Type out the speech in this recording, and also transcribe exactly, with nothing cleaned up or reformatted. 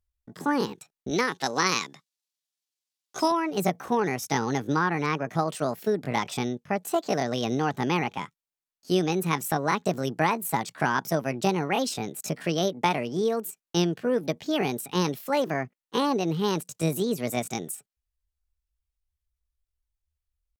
Plant, not the lab. Corn is a cornerstone of modern agricultural food production, particularly in North America. Humans have selectively bred such crops over generations to create better yields, improved appearance and flavor, and enhanced disease resistance.